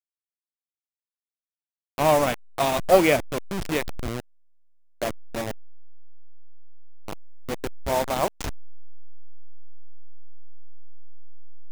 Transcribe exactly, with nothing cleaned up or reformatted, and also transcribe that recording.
All right. Uh, oh yeah. So who's the called out?